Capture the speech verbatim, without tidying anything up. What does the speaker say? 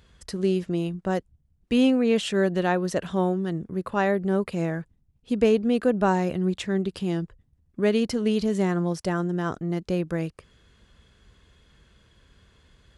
to leave me, but being reassured that I was at home and required no care, he bade me goodbye and returned to camp, ready to lead his animals down the mountain at daybreak.